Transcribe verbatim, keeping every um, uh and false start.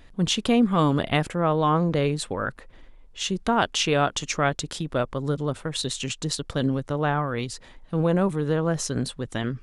When she came home after a long day's work, she thought she ought to try to keep up a little of her sister's discipline with the Lowrys, and went over their lessons with them.